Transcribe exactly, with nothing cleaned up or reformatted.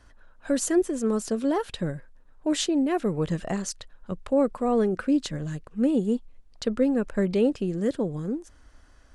Her senses must have left her, or she never would have asked a poor crawling creature like me to bring up her dainty little ones.